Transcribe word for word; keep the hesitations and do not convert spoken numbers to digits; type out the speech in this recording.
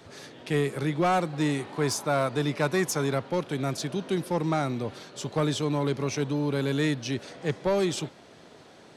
che riguardi questa delicatezza di rapporto, innanzitutto informando su quali sono le procedure, le leggi e poi su